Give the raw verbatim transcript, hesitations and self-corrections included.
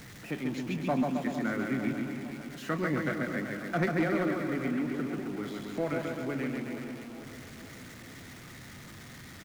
hitting speed bumps just now, really struggling a bit, I think. I think the other one that maybe notable was Forrest winning